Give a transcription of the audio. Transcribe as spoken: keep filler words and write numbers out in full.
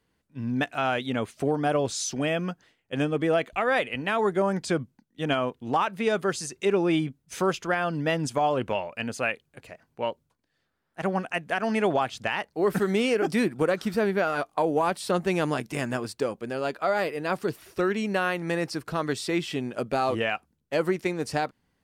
uh, you know, four medal swim. And then they'll be like, all right, and now we're going to, you know, Latvia versus Italy, first round men's volleyball. And it's like, okay, well, I don't want, I, I don't need to watch that. Or for me, it'll, dude, what I keep telling people, I'll watch something, I'm like, damn, that was dope. And they're like, all right, and now for thirty-nine minutes of conversation about yeah. everything that's happened.